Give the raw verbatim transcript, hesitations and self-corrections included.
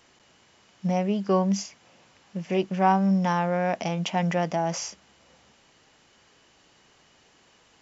Mary Gomes Vikram Nair and Chandra Das